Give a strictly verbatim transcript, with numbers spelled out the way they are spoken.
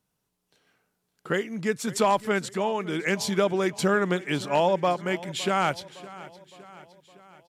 Creighton gets its offense going. The N C double A tournament is all about making shots.